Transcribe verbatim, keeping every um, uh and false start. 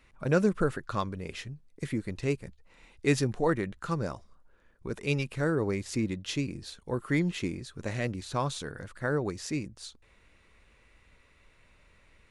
Another perfect combination, if you can take it, is imported Kummel, with any caraway seeded cheese, or cream cheese with a handy saucer of caraway seeds.